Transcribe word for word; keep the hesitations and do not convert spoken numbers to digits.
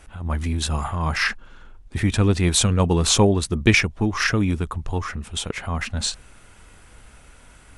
My views are harsh. The futility of so noble a soul as the bishop will show you the compulsion for such harshness.